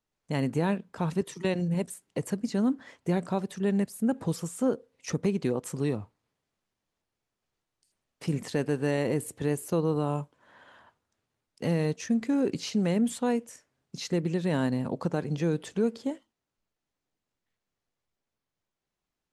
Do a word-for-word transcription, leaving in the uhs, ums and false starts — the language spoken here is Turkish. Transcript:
Yani diğer kahve türlerinin hepsi, e tabii canım, diğer kahve türlerinin hepsinde posası çöpe gidiyor, atılıyor. Filtrede de, espressoda da. E, çünkü içilmeye müsait. İçilebilir yani. O kadar ince öğütülüyor ki.